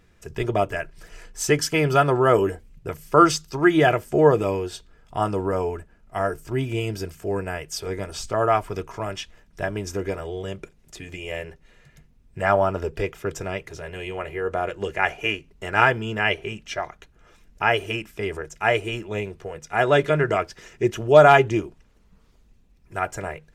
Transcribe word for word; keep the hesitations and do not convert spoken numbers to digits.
So think about that. Six games on the road. The first three out of four of those on the road are three games and four nights. So they're going to start off with a crunch. That means they're going to limp to the end. Now on to the pick for tonight, because I know you want to hear about it. Look, I hate, and I mean I hate chalk. I hate favorites. I hate laying points. I like underdogs. It's what I do. Not tonight.